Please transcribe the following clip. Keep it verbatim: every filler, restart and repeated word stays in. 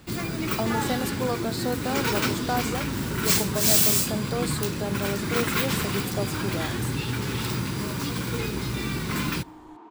El mossèn es col·loca sota l'apostalla i, acompanyat dels cantors, surten de l'església seguits dels fidels.